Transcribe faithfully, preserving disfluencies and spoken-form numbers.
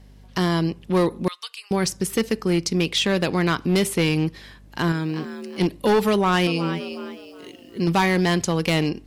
um, we're, we're looking more specifically to make sure that we're not missing um, um, an overlying, overlying environmental, again,